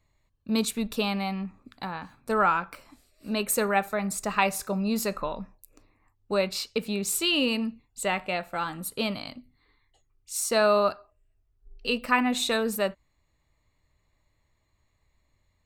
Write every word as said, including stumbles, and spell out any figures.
Mitch Buchanan, uh, The Rock, makes a reference to High School Musical, which, if you've seen, Zac Efron's in it. So it kind of shows that